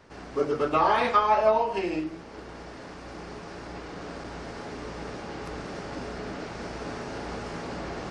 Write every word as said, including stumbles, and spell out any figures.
But the Benai Ha Elohim